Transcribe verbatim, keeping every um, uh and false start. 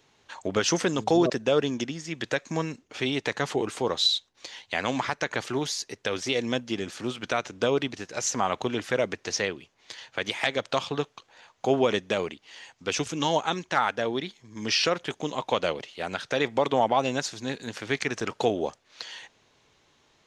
وبشوف ان قوة بالظبط. الدوري الانجليزي بتكمن في تكافؤ الفرص. يعني هم حتى كفلوس، التوزيع المادي للفلوس بتاعة الدوري بتتقسم على كل الفرق بالتساوي، فدي حاجة بتخلق قوة للدوري. بشوف ان هو امتع دوري، مش شرط يكون اقوى دوري. يعني اختلف برضو مع بعض الناس في في فكرة القوة.